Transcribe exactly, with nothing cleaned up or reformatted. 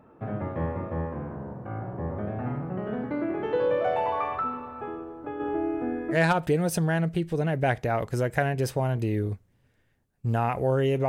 I hopped in with some random people, then I backed out because I kind of just wanted to not worry about